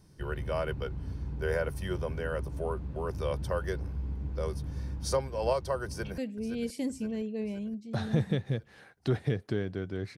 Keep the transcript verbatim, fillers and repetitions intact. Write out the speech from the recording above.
you already got it, but they had a few of them there at the Fort Worth uh, Target. That was some a lot of Targets didn't. 这个主义盛行的一个原因之一。对对对对，是。